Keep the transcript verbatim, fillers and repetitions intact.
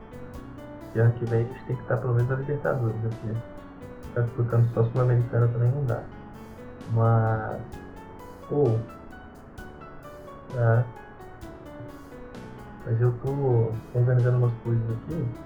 E ano que vem a gente tem que estar pelo menos na Libertadores, né? Porque tá disputando só Sul-Americana também não dá. Mas... Pô... É... Mas eu tô organizando umas coisas aqui.